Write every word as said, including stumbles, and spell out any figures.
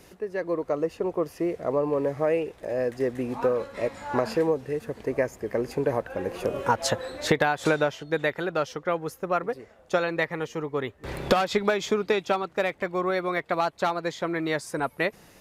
যা গরু কালেকশন করছি আমার মনে হয় যে বিগত এক মাসের মধ্যে সবথেকে আজকের কালেকশনটা হট কালেকশন। আচ্ছা, সেটা আসলে দর্শকদের দেখালে দর্শকরাও বুঝতে পারবে। চলেন দেখানো শুরু করি। তো আশিক ভাই, শুরুতে চমৎকার একটা গরু এবং একটা বাচ্চা আমাদের সামনে নিয়ে আসছেন আপনি।